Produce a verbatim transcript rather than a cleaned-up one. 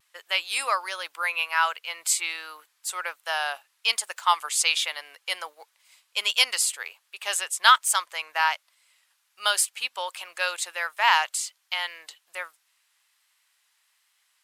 that you are really bringing out into sort of the into the conversation in in the in the industry, because it's not something that most people can go to their vet and their